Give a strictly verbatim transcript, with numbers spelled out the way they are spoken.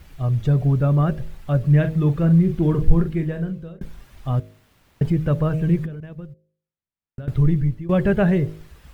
आमच्या गोदामात अज्ञात लोकांनी तोडफोड केल्यानंतर आगीची तपासणी करण्याबद्दल मला थोडी भीती वाटत आहे.